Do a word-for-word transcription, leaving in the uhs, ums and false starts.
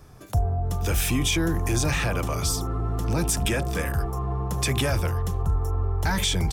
The future is ahead of us. Let's get there. Together. Action